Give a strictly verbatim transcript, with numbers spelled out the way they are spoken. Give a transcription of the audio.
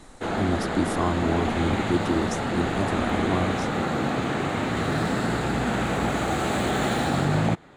He must be far more of an individualist than ever he was.